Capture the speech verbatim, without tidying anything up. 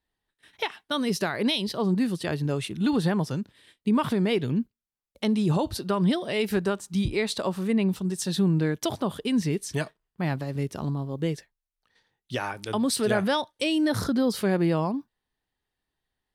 Ja, dan is daar ineens als een duveltje uit een doosje Lewis Hamilton. Die mag weer meedoen. En die hoopt dan heel even dat die eerste overwinning van dit seizoen er toch nog in zit. Ja. Maar ja, wij weten allemaal wel beter. Ja, dat, Al moesten we ja. daar wel enig geduld voor hebben, Johan.